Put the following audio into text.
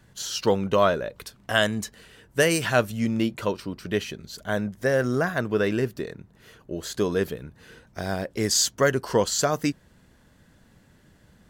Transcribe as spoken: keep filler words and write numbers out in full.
strong dialect. And they have unique cultural traditions, and their land where they lived in, or still live in, uh, is spread across southeast